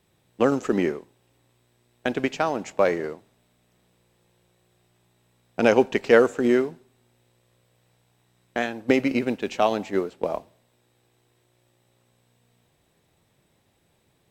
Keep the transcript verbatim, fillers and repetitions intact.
learn from you, and to be challenged by you. And I hope to care for you, and maybe even to challenge you as well.